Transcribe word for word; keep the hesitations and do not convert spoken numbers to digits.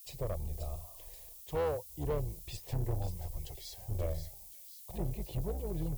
치더랍니다. 저 이런 비슷한 경험 해본 적 있어요. 네. 근데 이게 기본적으로 지금